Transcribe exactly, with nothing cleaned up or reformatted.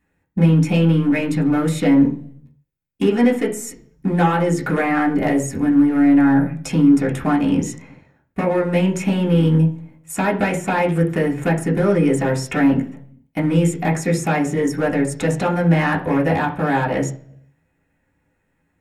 maintaining range of motion, even if it's not as grand as when we were in our teens or twenties, but we're maintaining side by side with the flexibility is our strength. And these exercises, whether it's just on the mat or the apparatus,